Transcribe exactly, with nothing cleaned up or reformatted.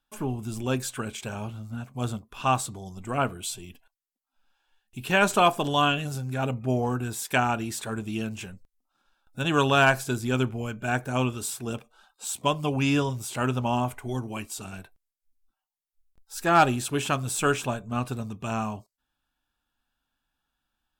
with his legs stretched out, and that wasn't possible in the driver's seat. He cast off the lines and got aboard as Scotty started the engine. Then he relaxed as the other boy backed out of the slip, spun the wheel, and started them off toward Whiteside. Scotty switched on the searchlight mounted on the bow.